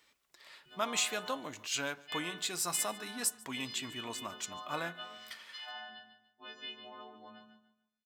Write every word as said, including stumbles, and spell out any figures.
Mamy świadomość, że pojęcie zasady jest pojęciem wieloznacznym, ale